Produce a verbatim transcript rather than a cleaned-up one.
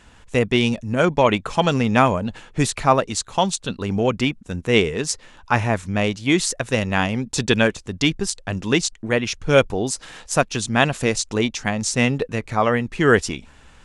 There being no body commonly known whose colour is constantly more deep than theirs, I have made use of their name to denote the deepest and least reddish purples, such as manifestly transcend their colour in purity.